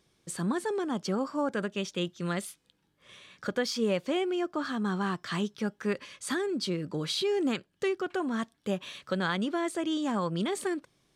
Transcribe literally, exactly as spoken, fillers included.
様々な情報をお届けしていきます。今年 エフエム 横浜は開局さんじゅうごしゅうねんということもあって、このアニバーサリーイヤーを皆さん